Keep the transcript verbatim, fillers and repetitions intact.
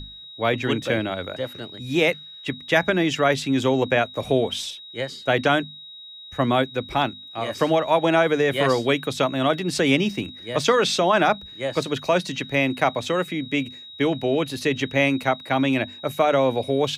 wagering Would turnover. Be, definitely. Yet, J- Japanese racing is all about the horse. Yes. They don't promote the punt. Yes. Uh, from what I went over there yes. for a week or something, and I didn't see anything. Yes. I saw a sign up because yes. it was close to Japan Cup. I saw a few big billboards that said Japan Cup coming and a, a photo of a horse